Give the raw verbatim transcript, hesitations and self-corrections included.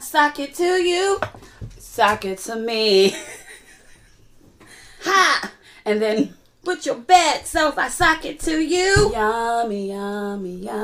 Sock it to you, sock it to me. Ha! And then put your bed, so if I sock it to you. Yummy, yummy, yummy.